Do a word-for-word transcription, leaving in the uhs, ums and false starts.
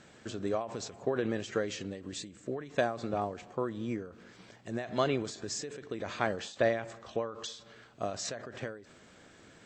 of the Office of Court Administration. They received forty thousand dollars per year, and that money was specifically to hire staff, clerks, uh, secretaries.